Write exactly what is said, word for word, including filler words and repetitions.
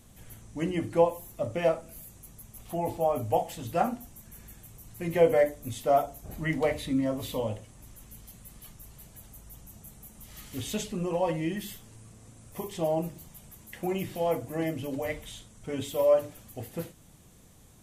When you've got about four or five boxes done, then go back and start re-waxing the other side. The system that I use puts on twenty-five grams of wax per side or fifty